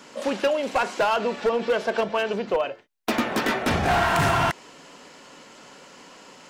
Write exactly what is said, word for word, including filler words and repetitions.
Fui tão impactado quanto essa campanha do Vitória.